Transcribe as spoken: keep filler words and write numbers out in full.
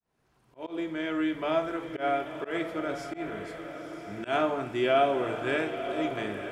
Holy Mary, Mother of God, pray for us sinners, now and the hour of death. Amen.